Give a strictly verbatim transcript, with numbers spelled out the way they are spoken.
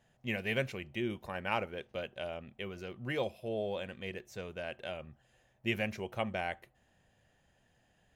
you know, they eventually do climb out of it, but um, it was a real hole, and it made it so that um, the eventual comeback